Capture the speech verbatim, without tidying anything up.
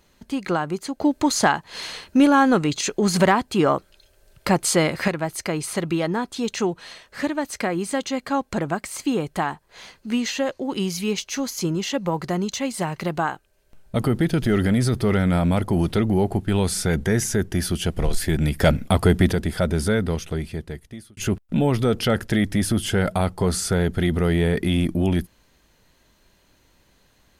glavicu kupusa. Milanović uzvratio: kad se Hrvatska i Srbija natječu, Hrvatska izađe kao prvak svijeta. Više u izvješću Siniše Bogdanića iz Zagreba. Ako je pitati organizatore, na Markovu trgu okupilo se deset tisuća prosvjednika. Ako je pitati ha de ze, došlo ih je tek tisuću, možda čak tri tisuće ako se pribroje i ulice.